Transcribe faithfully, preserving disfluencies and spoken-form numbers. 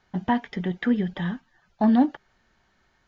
Impact de Toyota en ont